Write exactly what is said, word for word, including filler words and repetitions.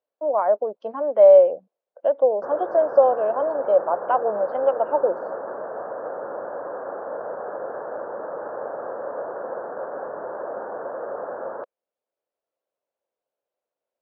거 알고 있긴 한데 그래도 산소 센서를 하는 게 맞다고는 생각을 하고 있어.